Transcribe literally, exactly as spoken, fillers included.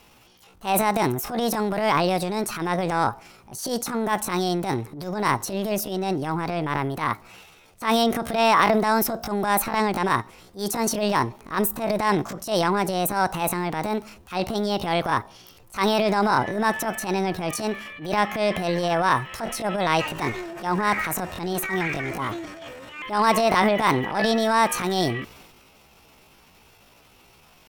대사 등 소리 정보를 알려주는 자막을 넣어 시청각 장애인 등 누구나 즐길 수 있는 영화를 말합니다. 장애인 커플의 아름다운 소통과 사랑을 담아 이천십일 년 암스테르담 국제영화제에서 대상을 받은 달팽이의 별과 장애를 넘어 음악적 재능을 펼친 미라클 벨리에와 터치 오브 라이트 등 영화 다섯 편이 상영됩니다. 영화제 나흘간 어린이와 장애인,